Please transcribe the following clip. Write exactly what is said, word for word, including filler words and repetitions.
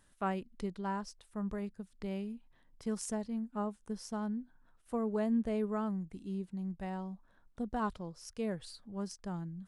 Fight did last from break of day till setting of the sun, for when they rung the evening bell, the battle scarce was done.